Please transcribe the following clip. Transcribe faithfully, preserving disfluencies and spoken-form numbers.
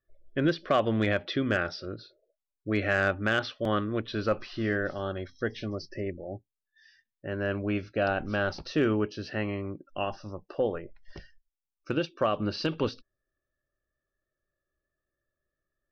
In this problem we have two masses. We have mass one, which is up here on a frictionless table, and then we've got mass two, which is hanging off of a pulley. For this problem, the simplest